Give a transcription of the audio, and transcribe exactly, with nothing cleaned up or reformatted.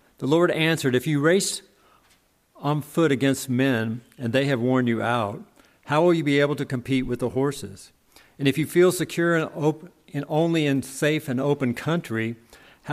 The Lord answered, if you race on foot against men, and they have worn you out, how will you be able to compete with the horses? And if you feel secure and open, in only in safe and open country,